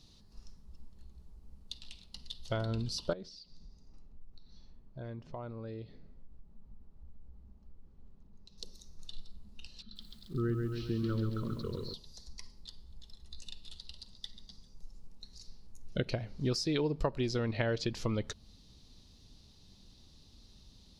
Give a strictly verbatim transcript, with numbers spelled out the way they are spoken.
phone space, and finally original contours. Okay, you'll see all the properties are inherited from the